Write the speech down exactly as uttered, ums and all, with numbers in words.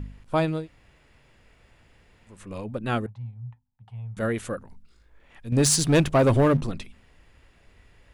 Finally, overflow, but now redeemed, became very fertile. And this is meant by the horn of plenty.